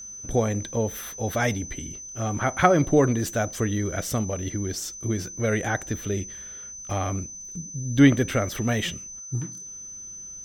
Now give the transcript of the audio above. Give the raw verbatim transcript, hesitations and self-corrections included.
point of, of I D P. Um, how, how important is that for you as somebody who is who is very actively um, doing the transformation? Mm-hmm.